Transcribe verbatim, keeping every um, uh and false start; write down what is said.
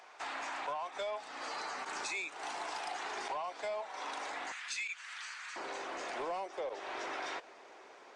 Bronco, Jeep, Bronco, Jeep, Bronco.